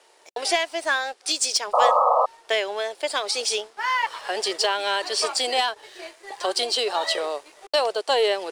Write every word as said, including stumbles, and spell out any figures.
我们现在非常积极抢分，对我们非常有信心。很紧张啊，就是尽量投进去好球。对我的队员，我